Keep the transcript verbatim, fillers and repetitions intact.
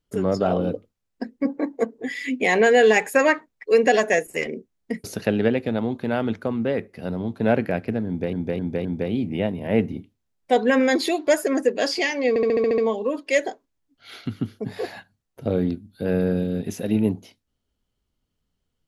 ان النهارده على شاء الله. الغدا. يعني انا اللي هكسبك وانت اللي هتعزمني. بس خلي بالك انا ممكن اعمل كومباك، انا ممكن ارجع كده من بعيد من بعيد من بعيد من بعيد يعني عادي. طب لما نشوف، بس ما تبقاش يعني مغرور كده. طيب آه اسأليني انت.